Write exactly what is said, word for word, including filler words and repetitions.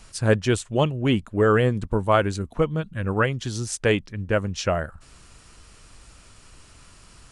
had just one week wherein to provide his equipment and arrange his estate in Devonshire.